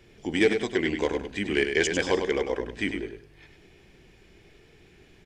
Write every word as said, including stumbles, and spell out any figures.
cubierto que lo incorruptible es mejor que lo corruptible.